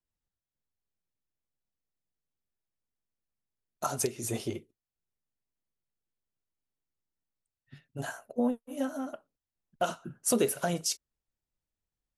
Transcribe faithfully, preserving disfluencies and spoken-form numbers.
あ、ぜひぜひ。名古屋、あ、そうです。愛知